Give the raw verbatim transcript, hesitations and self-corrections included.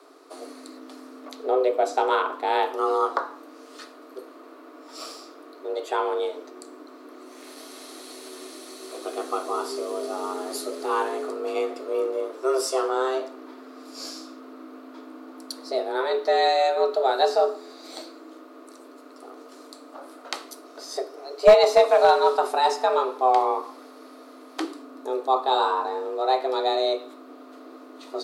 Non di questa marca, eh. No, no. Non diciamo niente. Perché poi qua si usa insultare nei commenti, quindi non sia mai. Sì, è veramente molto bello. Adesso se, tiene sempre quella nota fresca, ma un po' un po' calare. Non vorrei che magari